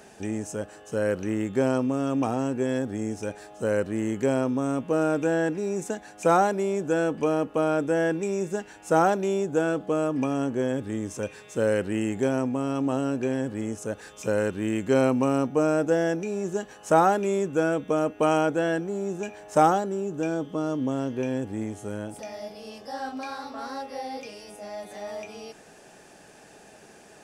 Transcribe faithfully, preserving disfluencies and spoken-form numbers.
ரி ச சரி கம மகரி ச சரி கம பத நி ச சானி த ப பத நி ச சானி த ப மகரி ச சரி கம மகரி ச சரி கம பத நி ச சானி த ப பத நி ச சானி த ப மகரி ச சரி கம மகரி ச சரி